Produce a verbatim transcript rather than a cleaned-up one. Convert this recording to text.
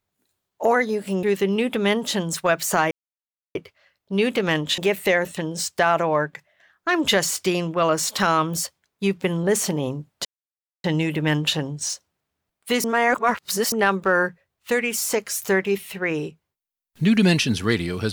Or you can do the New Dimensions website, new dimension gift therathons dot org. I'm Justine Willis-Toms. You've been listening to New Dimensions. Visit my number thirty-six thirty-three. New Dimensions Radio has